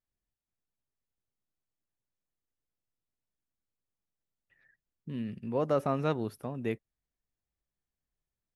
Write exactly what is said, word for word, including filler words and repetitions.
हम्म बहुत आसान सा पूछता हूँ देख।